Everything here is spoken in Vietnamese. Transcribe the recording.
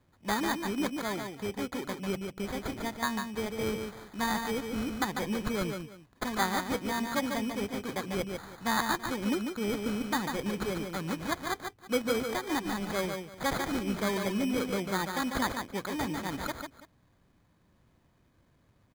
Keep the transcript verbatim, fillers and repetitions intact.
Đó là thuế nhập khẩu, thuế tiêu thụ đặc biệt, thuế giá trị gia tăng V A T và thuế phí bảo vệ môi trường. Trong đó, Việt Nam không đánh thuế tiêu thụ đặc biệt và áp dụng mức thuế phí bảo vệ môi trường ở mức thấp. Đối với các mặt hàng dầu, do xác định dầu là nguyên liệu đầu vào tam sản của các ngành sản xuất.